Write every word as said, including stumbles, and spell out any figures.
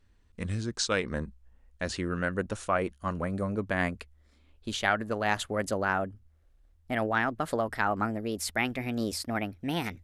In his excitement, as he remembered the fight on Waingunga Bank, he shouted the last words aloud. And a wild buffalo cow among the reeds sprang to her knees, snorting, "Man!"